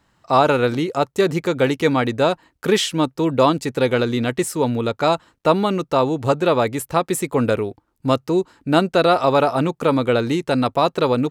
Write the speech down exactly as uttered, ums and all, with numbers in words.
ಆರರಲ್ಲಿ ಅತ್ಯಧಿಕ ಗಳಿಕೆ ಮಾಡಿದ ಕ್ರಿಷ್ ಮತ್ತು ಡಾನ್ ಚಿತ್ರಗಳಲ್ಲಿ ನಟಿಸುವ ಮೂಲಕ ತಮ್ಮನ್ನು ತಾವು ಭದ್ರವಾಗಿ ಸ್ಥಾಪಿಸಿಕೊಂಡರು ಮತ್ತು ನಂತರ ಅವರ ಅನುಕ್ರಮಗಳಲ್ಲಿ ತನ್ನ ಪಾತ್ರವನ್ನು